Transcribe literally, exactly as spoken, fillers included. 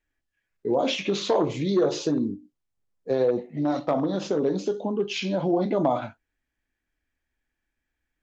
Eu acho que eu só vi, assim, é, na tamanha excelência quando tinha Juan Gamarra.